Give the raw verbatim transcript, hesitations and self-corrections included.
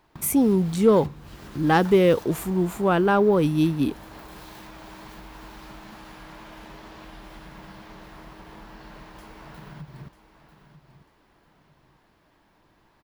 sì ń yọ̀ lábẹ́ òfurufú aláwọ̀ ìyeyè.